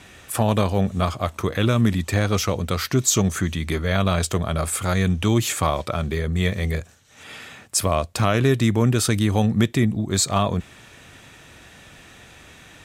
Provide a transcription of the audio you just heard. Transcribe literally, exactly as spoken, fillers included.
Forderung nach aktueller militärischer Unterstützung für die Gewährleistung einer freien Durchfahrt an der Meerenge. Zwar teile die Bundesregierung mit den U S A und